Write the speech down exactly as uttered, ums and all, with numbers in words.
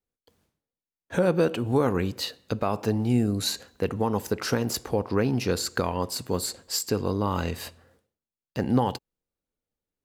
Herbert worried about the news that one of the transport ranger's guards was still alive, and not